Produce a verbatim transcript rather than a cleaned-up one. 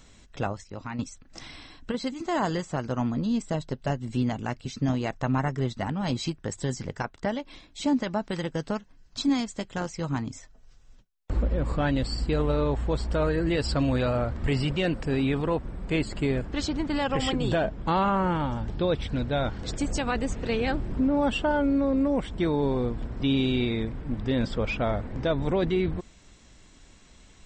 Klaus Iohannis. Președintele ales al României este așteptat vineri la Chișinău, iar Tamara Grejdeanu a ieșit pe străzile capitale și a întrebat pe trecător cine este Klaus Iohannis. Iohannis, el a fost ales самый президент европейский. Președintele României. Da. Ah, точно, da. Știți ceva despre el? Nu, așa, nu, nu știu de dânsul așa, dar vreo de